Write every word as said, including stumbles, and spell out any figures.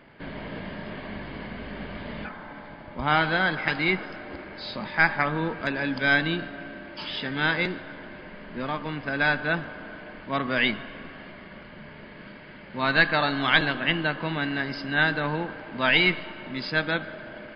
وهذا الحديث صححه الألباني الشمائل برقم ثلاثة واربعين. وذكر المعلق عندكم أن إسناده ضعيف بسبب